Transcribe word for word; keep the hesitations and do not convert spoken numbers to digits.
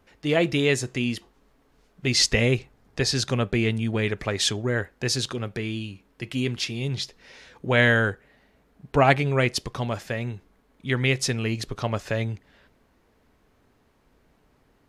The idea is that these these stay. This is going to be a new way to play Sorare. This is going to be the game changed, where bragging rights become a thing. Your mates in leagues become a thing.